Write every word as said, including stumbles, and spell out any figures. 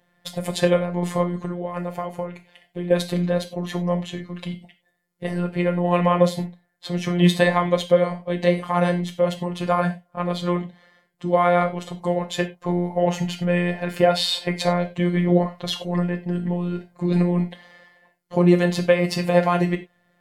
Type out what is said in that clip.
Jeg fortæller dig, hvorfor økologer og andre fagfolk vælger at stille deres produktion om til økologi. Jeg hedder Peter Nordholm Andersen, som journalist er ham, der spørger, og i dag retter jeg mine spørgsmål til dig, Anders Lund. Du ejer Ostrupgård tæt på Horsens med halvfjerds hektar dyrket jord, der skråner lidt ned mod Gudenåen. Prøv lige at vende tilbage til, hvad var det ved